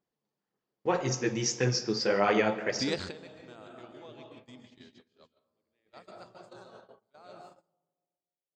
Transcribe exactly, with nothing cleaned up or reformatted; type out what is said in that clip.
What is the distance to Seraya תהיה Crescent? חלק מהאירוע הריקודים שיש עכשיו. ואז אתה חוזר, ואז